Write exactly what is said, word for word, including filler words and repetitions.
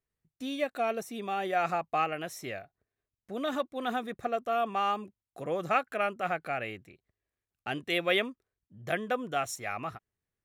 वित्तीयकालसीमायाः पालनस्य पुनः पुनः विफलता मां क्रोधाक्रान्तः कारयति, अन्ते वयं दण्डं दास्यामः।